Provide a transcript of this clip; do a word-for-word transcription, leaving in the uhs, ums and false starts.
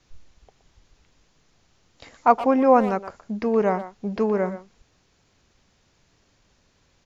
акуленок дура дура